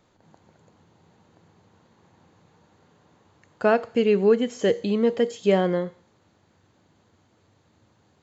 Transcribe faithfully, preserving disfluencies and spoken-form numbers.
как переводится имя татьяна